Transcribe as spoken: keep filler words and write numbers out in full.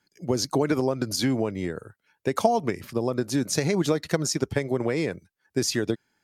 was going to the London Zoo one year. They called me from the London Zoo and say, hey, would you like to come and see the penguin weigh-in this year? They're